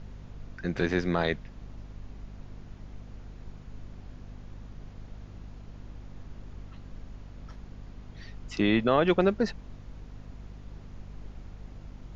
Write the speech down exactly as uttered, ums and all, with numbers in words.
Entonces Smite. Sí, no, yo cuando empecé